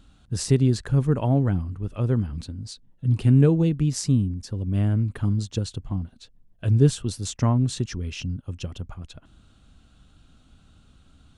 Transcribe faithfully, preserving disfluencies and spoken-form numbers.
The city is covered all round with other mountains, and can no way be seen till a man comes just upon it. And this was the strong situation of Jotapata.